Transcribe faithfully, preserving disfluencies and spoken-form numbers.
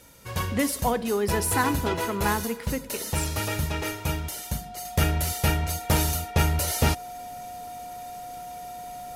This audio is a sample from Maverick Fit Kids.